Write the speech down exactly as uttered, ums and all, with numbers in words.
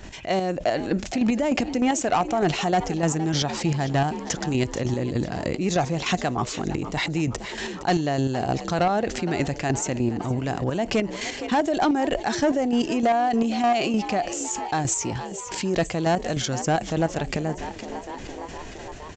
في البداية كابتن ياسر أعطانا الحالات اللي لازم نرجع فيها لتقنية يرجع فيها الحكم عفوا لتحديد القرار فيما إذا كان سليم أو لا، ولكن هذا الأمر أخذني إلى نهائي كأس آسيا في ركلات الجزاء، ثلاث ركلات